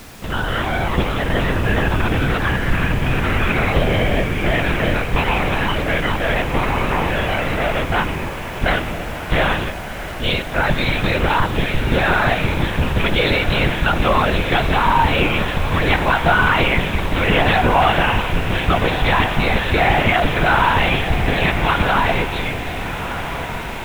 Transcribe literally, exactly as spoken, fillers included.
Несправедливо отвечай, мне ленится только дай, мне хватает время года, чтобы счастье через край, не хватает.